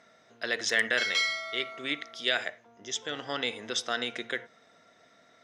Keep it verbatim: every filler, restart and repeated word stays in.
Alexander ने एक tweet किया है जिसमें उन्होंने हिंदुस्तानी क्रिकेट